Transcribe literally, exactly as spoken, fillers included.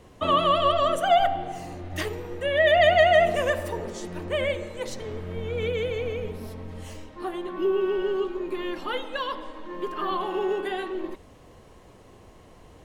Ein Ungeheuer mit Augen